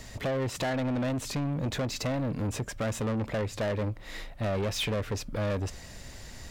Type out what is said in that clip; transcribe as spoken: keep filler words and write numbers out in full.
players starting in the men's team in twenty ten, and, and six Barcelona players starting uh, yesterday for uh, the